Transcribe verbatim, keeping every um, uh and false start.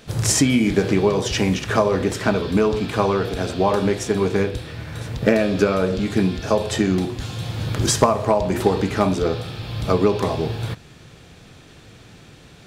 see that the oil's changed color. It gets kind of a milky color if it has water mixed in with it. And uh, you can help to spot a problem before it becomes a, a real problem.